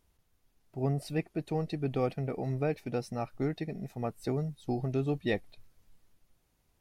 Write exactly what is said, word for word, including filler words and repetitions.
Brunswick betont die Bedeutung der Umwelt für das nach gültigen Informationen suchende Subjekt.